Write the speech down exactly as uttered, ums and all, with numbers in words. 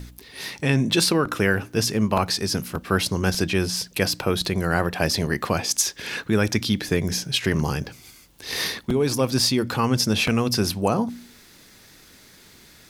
And just so we're clear, this inbox isn't for personal messages, guest posting, or advertising requests. We like to keep things streamlined. We always love to see your comments in the show notes as well.